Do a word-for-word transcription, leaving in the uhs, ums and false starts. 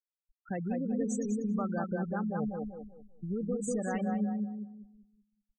Ходили в гостиниц богатых домов. Выдался ранний